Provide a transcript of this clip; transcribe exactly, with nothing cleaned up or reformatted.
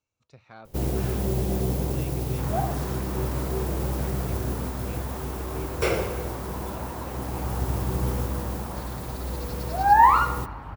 to have